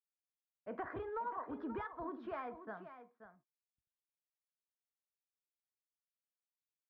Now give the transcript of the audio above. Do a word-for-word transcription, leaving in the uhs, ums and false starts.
Это хреново у тебя получается.